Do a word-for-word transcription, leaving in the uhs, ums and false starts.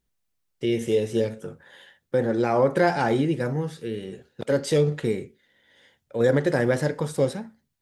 Sí, sí, es cierto. Bueno, la otra ahí, digamos, eh, la otra acción que obviamente también va a ser costosa,